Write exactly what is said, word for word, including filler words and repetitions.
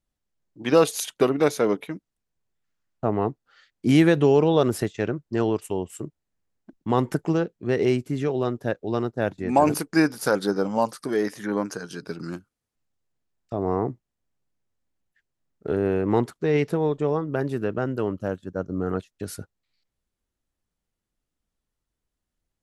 Bir daha şıkları bir daha say bakayım. Tamam. İyi ve doğru olanı seçerim. Ne olursa olsun. Mantıklı ve eğitici olan te- olanı tercih ederim. Mantıklıyı tercih ederim. Mantıklı ve eğitici olanı tercih ederim ya. Tamam. Ee, mantıklı eğitim olucu olan bence de ben de onu tercih ederdim ben açıkçası.